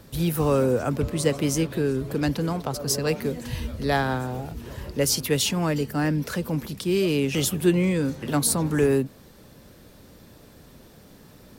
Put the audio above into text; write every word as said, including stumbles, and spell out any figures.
Vivre un peu plus apaisé que, que maintenant, parce que c'est vrai que la, la situation, elle est quand même très compliquée et j'ai soutenu l'ensemble